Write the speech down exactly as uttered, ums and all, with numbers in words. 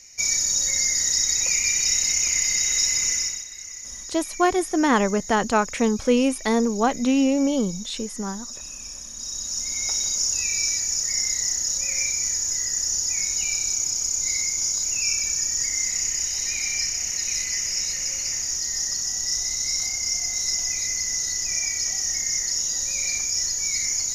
Just what is the matter with that doctrine, please, and what do you mean? She smiled.